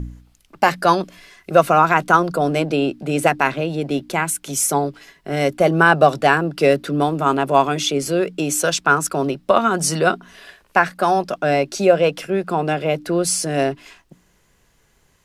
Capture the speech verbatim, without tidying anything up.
Par contre, il va falloir attendre qu'on ait des, des appareils et des casques qui sont euh, tellement abordables que tout le monde va en avoir un chez eux. Et ça, je pense qu'on n'est pas rendu là. Par contre, euh, qui aurait cru qu'on aurait tous euh,